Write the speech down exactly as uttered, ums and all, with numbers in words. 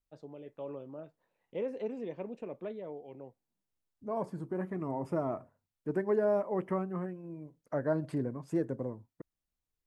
súmale todo lo demás. ¿Eres, eres de viajar mucho a la playa o, o no? No, si supieras que no, o sea, yo tengo ya ocho años en, acá en Chile, ¿no? Siete, perdón.